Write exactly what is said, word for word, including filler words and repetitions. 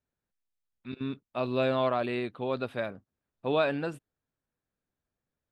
أمم، الله ينور عليك، هو ده فعلا. هو الناس.